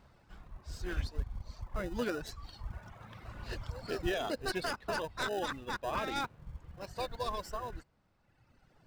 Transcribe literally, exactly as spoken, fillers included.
Seriously. I mean, look at this. It, yeah, it just cut a hole into the body. Let's talk about how solid this